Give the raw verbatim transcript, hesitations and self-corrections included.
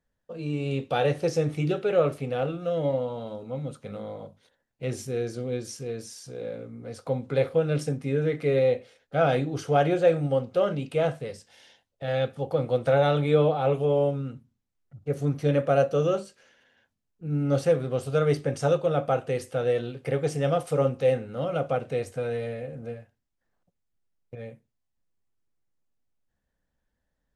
Y parece sencillo, pero al final no, vamos, que no. Es, es, es, es, eh, es complejo en el sentido de que, claro, hay usuarios, hay un montón. ¿Y qué haces? Eh, poco, encontrar algo, algo mm, que funcione para todos. No sé, vosotros habéis pensado con la parte esta del, creo que se llama front-end, ¿no? La parte esta de, de- de-